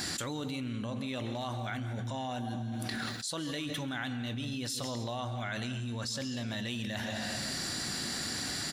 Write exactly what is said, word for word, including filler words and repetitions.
مسعود رضي الله عنه قال: صليت مع النبي صلى الله عليه وسلم ليلة